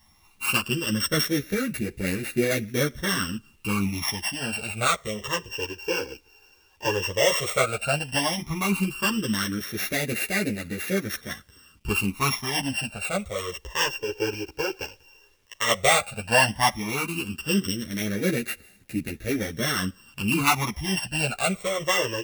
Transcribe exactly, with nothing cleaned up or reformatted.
Second, and especially third-tier players feel like their playing during these six years is not being compensated fairly. Owners have also started a trend of delaying promotion from the minors to stagger starting of their service clock, pushing first free agency for some players past their thirtieth birthday. Add that to the growing popularity in tanking and analytics, keeping payroll down, and you have what appears to be an unfair environment